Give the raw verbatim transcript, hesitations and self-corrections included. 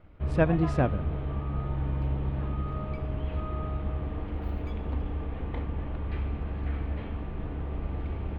seventy-seven,